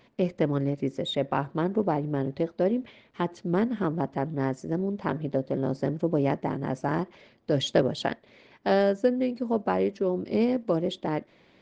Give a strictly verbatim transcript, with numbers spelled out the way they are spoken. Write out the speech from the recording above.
احتمال ریزش بهمن رو برای مناطق داریم. حتما هموطنان عزیزمون تمهیدات لازم رو باید در نظر داشته باشن. ضمن اینکه خب برای جمعه بارش در